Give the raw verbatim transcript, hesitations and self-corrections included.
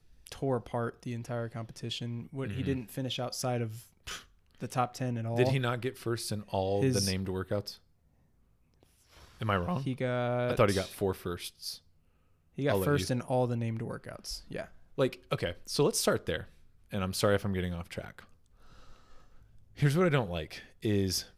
tore apart the entire competition. What mm-hmm. he didn't finish outside of the top ten at all. Did he not get first in all His, the named workouts? Am I wrong? He got. I thought he got four firsts. He got I'll first in all the named workouts. Yeah. Like, okay, so let's start there. And I'm sorry if I'm getting off track. Here's what I don't like is